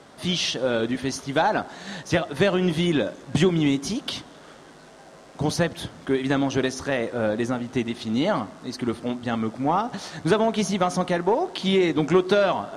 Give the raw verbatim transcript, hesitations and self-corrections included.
fiche euh, du festival, c'est-à-dire vers une ville biomimétique, concept que évidemment je laisserai euh, les invités définir, est-ce qu'ils le feront bien mieux que moi. Nous avons donc ici Vincent Calbeau, qui est donc l'auteur